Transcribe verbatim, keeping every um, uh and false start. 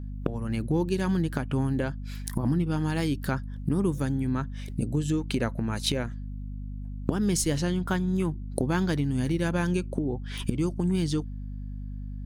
olwo ne gwogeramu ne Katonda wamu ne bamalayika n'oluvannyuma ne guzuukira ku makya. Wammese yasanyuka nnyo kubanga lino yalirabanga ekkubo ery'okunyweza